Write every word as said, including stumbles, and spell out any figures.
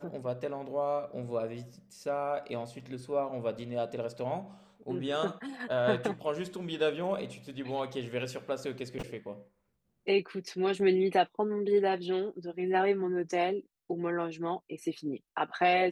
on va à tel endroit, on va visiter ça, et ensuite le soir, on va dîner à tel restaurant, ou bien euh, tu prends juste ton billet d'avion et tu te dis, bon, ok, je verrai sur place, euh, qu'est-ce que je fais, quoi. Écoute, moi, je me limite à prendre mon billet d'avion, de réserver mon hôtel ou mon logement et c'est fini. Après,